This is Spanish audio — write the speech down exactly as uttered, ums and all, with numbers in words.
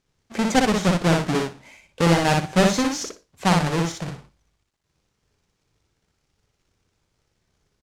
Ficha por su actual club, el Agarthosas Famagusta.